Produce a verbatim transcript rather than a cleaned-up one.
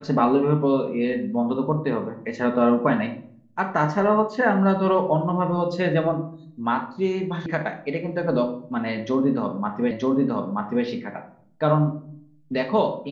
হচ্ছে বাল্যবিবাহ প- এ বন্ধ তো করতে হবে, এছাড়া তো আর উপায় নাই। আর তাছাড়া হচ্ছে আমরা ধরো অন্যভাবে হচ্ছে যেমন মাতৃভাষা শিক্ষাটা, এটা কিন্তু একটা দক্ষ- মানে জোর দিতে হবে, মাতৃভাষা জোর দিতে হবে মাতৃভাষা শিক্ষাটা। কারণ দেখো,